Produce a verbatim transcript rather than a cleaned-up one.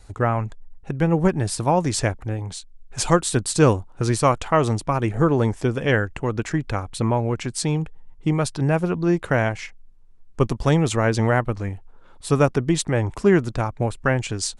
the ground, had been a witness of all these happenings. His heart stood still as he saw Tarzan's body hurtling through the air toward the treetops among which it seemed he must inevitably crash. But the plane was rising rapidly, so that the beast-man cleared the topmost branches